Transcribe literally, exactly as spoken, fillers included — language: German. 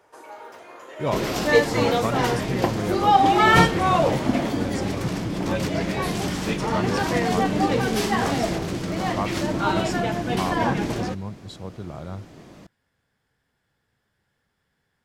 Ja. Aber Simon ist heute leider